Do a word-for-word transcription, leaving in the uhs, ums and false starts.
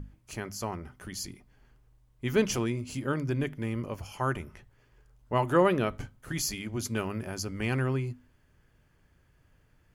Canson Creasy. Eventually, he earned the nickname of Harding. While growing up, Creasy was known as a mannerly,